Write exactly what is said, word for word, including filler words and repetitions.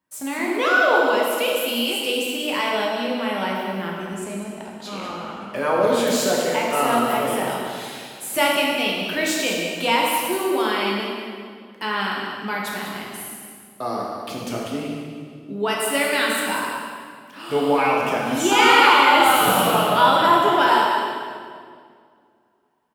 Listener? No, Stacy. Stacy, I love you. My life would not be the same without you. Aww. And now what is your second? X O X O. Second thing, Christian, guess who won uh, March Madness? Uh, Kentucky. What's their mascot? The Wildcats. Yes! All about the Wild.